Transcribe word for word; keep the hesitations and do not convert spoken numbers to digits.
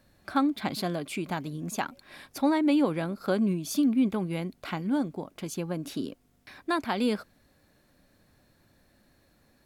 康产生了巨大的影响。从来没有人和女性运动员谈论过这些问题。娜塔莉